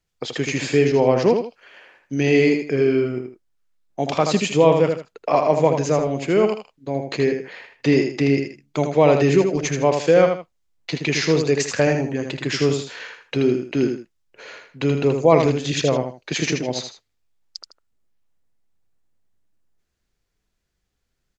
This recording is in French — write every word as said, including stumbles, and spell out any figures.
à ce que tu fais jour à jour. Mais euh, en principe, tu dois avoir, avoir des aventures, donc, euh, des, des, donc voilà, des jours où tu vas faire quelque chose d'extrême ou bien quelque chose de, de, de, de, voilà, de différent. Qu'est-ce que tu penses?